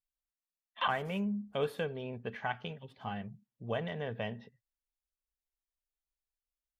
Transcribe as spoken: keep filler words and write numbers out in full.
Timing also means the tracking of time when an event